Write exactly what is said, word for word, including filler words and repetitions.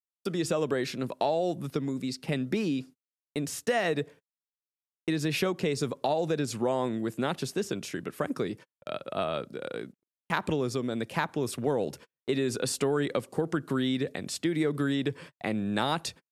to be a celebration of all that the movies can be. Instead, it is a showcase of all that is wrong with not just this industry, but frankly, uh, uh, uh, capitalism and the capitalist world. It is a story of corporate greed and studio greed and not